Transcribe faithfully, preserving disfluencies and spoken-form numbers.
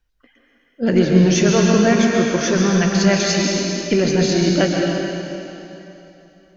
La disminució del comerç proporciona un exèrcit i les necessitats